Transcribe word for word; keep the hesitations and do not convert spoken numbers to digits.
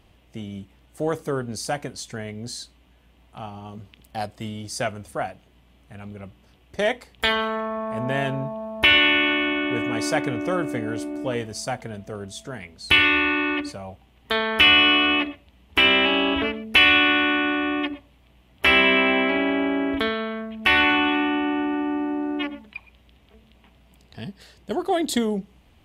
the fourth, third, and second strings um, at the seventh fret. And I'm going to pick, and then with my second and third fingers, play the second and third strings. So. Okay. Then we're going to